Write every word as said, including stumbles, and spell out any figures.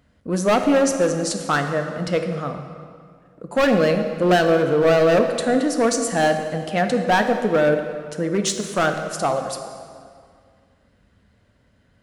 It was Lapierre's business to find him and take him home. Accordingly, the landlord of the Royal Oak turned his horse's head and cantered back up the road till he reached the front of Stolliver's.